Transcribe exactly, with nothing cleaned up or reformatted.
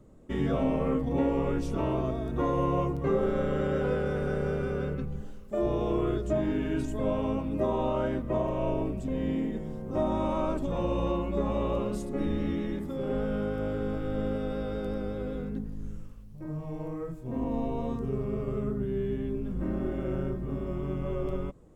Our portion of bread, for 'tis from thy bounty that all must be fed. Our Father in heaven,